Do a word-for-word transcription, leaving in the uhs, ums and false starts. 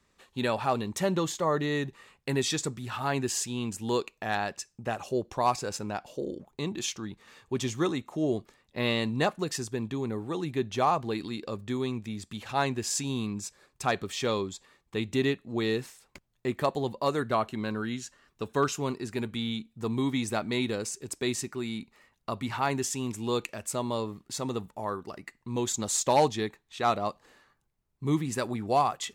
you know, how Nintendo started, and it's just a behind the scenes look at that whole process and that whole industry, which is really cool. And Netflix has been doing a really good job lately of doing these behind the scenes type of shows. They did it with a couple of other documentaries. The first one is going to be The Movies That Made Us. It's basically a behind the scenes look at some of some of the our like most nostalgic, shout out, movies that we watch